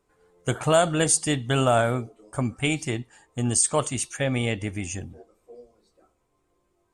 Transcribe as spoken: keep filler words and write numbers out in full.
The clubs listed below competed in the Scottish Premier Division.